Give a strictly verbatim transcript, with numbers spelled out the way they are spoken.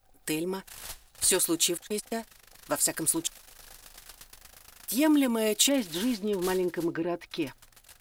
Тельма, все случившееся, во всяком случае, отъемлемая часть жизни в маленьком городке.